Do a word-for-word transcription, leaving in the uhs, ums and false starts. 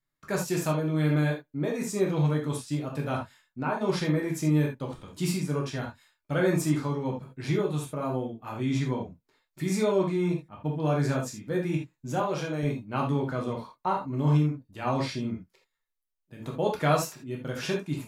V podcaste sa venujeme medicíne dlhovekosti a teda najnovšej medicíne tohto tisícročia, prevencii chorôb, životosprávou a výživou, fyziológii a popularizácii vedy založenej na dôkazoch a mnohým ďalším. Tento podcast je pre všetkých